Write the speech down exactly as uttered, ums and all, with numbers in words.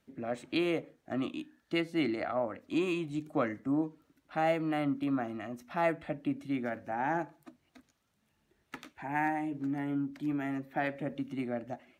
plus ए अनि त्यसैले और ए is equal two five ninety minus five thirty three गर्दा five ninety minus five thirty three गर्दा